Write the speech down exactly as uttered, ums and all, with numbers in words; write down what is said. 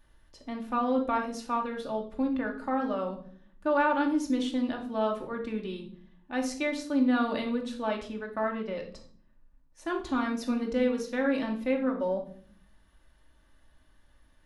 and followed by his father's old pointer, Carlo, go out on his mission of love or duty. I scarcely know in which light he regarded it. Sometimes, when the day was very unfavorable,